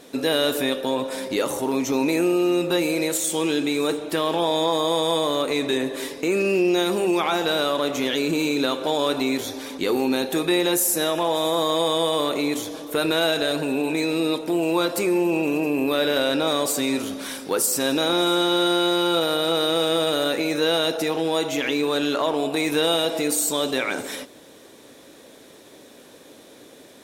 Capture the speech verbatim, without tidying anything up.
دافق يخرج من بين الصلب والترائب إنه على رجعه لقادر يوم تبلى السرائر فما له من قوة ولا ناصر والسماء ذات الرجع والأرض ذات الصدع